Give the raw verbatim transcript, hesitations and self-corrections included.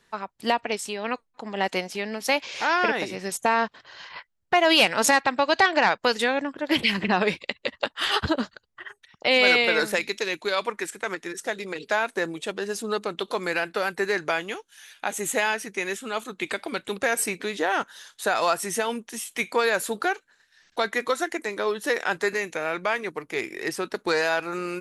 baja la presión o como la tensión, no sé, pero pues Ay, eso está, pero bien, o sea, tampoco tan grave, pues yo no creo que sea grave. bueno, pero sí hay Em, que tener cuidado porque es que también tienes que alimentarte. Muchas veces uno de pronto comer anto- antes del baño, así sea, si tienes una frutica, comerte un pedacito y ya. O sea, o así sea un tistico de azúcar, cualquier cosa que tenga dulce antes de entrar al baño, porque eso te puede dar